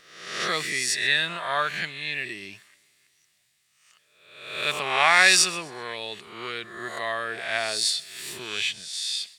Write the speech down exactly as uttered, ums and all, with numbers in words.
trophies in our community that the wise of the world would regard as foolishness.